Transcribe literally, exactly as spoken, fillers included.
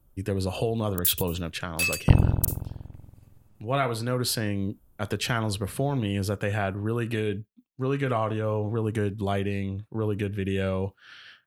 there was a whole nother explosion of channels that came in. What I was noticing at the channels before me is that they had really good, really good audio, really good lighting, really good video.